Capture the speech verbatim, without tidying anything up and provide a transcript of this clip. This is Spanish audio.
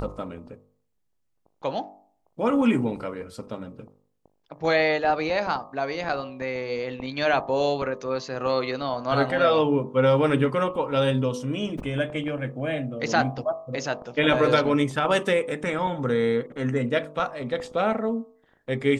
exactamente? ¿Cómo? ¿Cuál Willy Wonka viejo, exactamente? Pues la vieja, la vieja donde el niño era pobre, todo ese rollo, no, no Pero, la es que era nueva. do- pero bueno, yo conozco la del dos mil, que es la que yo recuerdo, Exacto, dos mil cuatro, exacto, que la la de dos mil. protagonizaba este, este hombre, el de Jack, Pa- el Jack Sparrow, el que